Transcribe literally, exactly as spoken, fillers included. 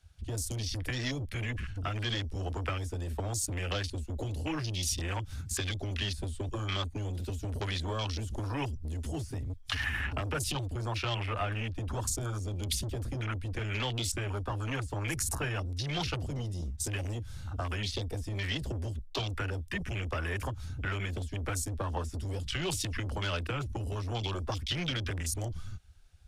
qui a sollicité et obtenu un délai pour préparer sa défense, mais reste sous contrôle judiciaire. Ces deux complices sont eux maintenus en détention provisoire jusqu'au jour du procès. Un patient pris en charge à l'unité Thouars seize de psychiatrie de l'hôpital Nord de Sèvres est parvenu à s'en extraire dimanche après-midi. Ce dernier a réussi à casser une vitre, pourtant adaptée pour ne pas l'être. L'homme est ensuite passé par cette ouverture, située au premier étage, pour rejoindre le parking de l'établissement.